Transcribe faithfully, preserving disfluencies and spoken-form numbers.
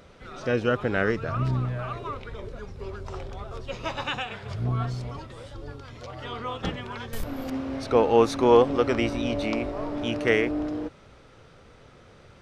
This guy's rapping, I rate that. Yeah. Let's go old school. Look at these E G, E K.